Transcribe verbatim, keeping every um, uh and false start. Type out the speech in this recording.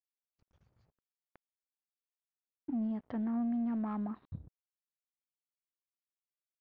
Нет, она у меня мама.